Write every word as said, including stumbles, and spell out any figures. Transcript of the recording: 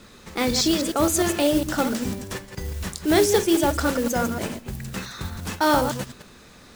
And she is also a common. Most of these are commons, aren't they? Oh,